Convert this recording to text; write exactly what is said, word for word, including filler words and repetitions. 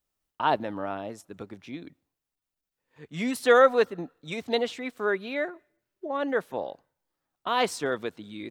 I've memorized the book of Jude. You serve with youth ministry for a year? Wonderful. I serve with the youth